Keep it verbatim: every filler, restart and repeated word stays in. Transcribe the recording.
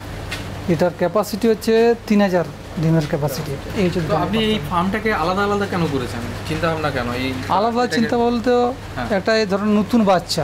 এটার ক্যাপাসিটি হচ্ছে তিন হাজার ডিমের ক্যাপাসিটি। এই তো আপনি এই ফার্মটাকে আলাদা আলাদা কেন করেছেন, চিন্তা ভাবনা কেন? এই আলাদা চিন্তা বলতে একটা এই ধরুন নতুন বাচ্চা